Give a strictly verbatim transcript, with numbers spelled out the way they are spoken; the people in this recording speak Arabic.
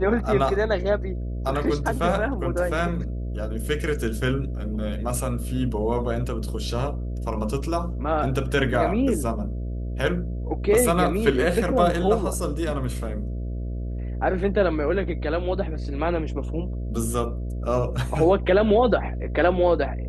قلت يمكن انا انا غبي. انا مفيش كنت حد فاهم فاهمه كنت ده يمكن. فاهم يعني فكرة الفيلم ان مثلا في بوابة انت بتخشها، فلما تطلع ما انت بترجع جميل. بالزمن. حلو. بس اوكي انا في جميل، الاخر الفكره بقى ايه اللي مفهومه. حصل دي انا مش فاهم. عارف انت لما يقولك الكلام واضح بس المعنى مش مفهوم؟ بالظبط اه. هو الكلام واضح، الكلام واضح.